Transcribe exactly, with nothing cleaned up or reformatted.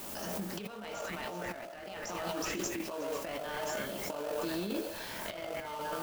uh, given my, my own character, I think I'm someone who treats people with fairness and equality, and um,